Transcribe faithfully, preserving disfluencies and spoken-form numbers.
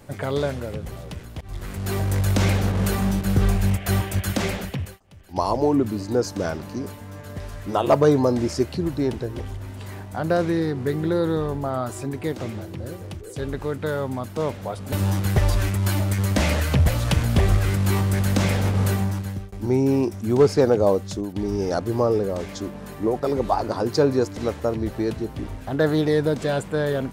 కళ్ళేం కాదు. మామూలు బిజినెస్ మ్యాన్కి నలభై మంది సెక్యూరిటీ ఏంటండి? అంటే అది బెంగళూరు మా సిండికేట్ ఉందండి. సిండికేట్ మొత్తం ఫస్ట్ మీ యువసేన కావచ్చు, మీ అభిమానులు కావచ్చు, లోకల్గా బాగా హల్చల్ చేస్తున్నారు మీ పేరు చెప్పి. అంటే వీడు ఏదో చేస్తే